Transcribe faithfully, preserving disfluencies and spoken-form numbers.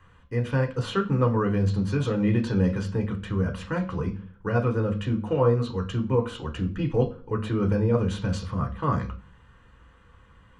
In fact, a certain number of instances are needed to make us think of two abstractly, rather than of two coins, or two books, or two people, or two of any other specified kind.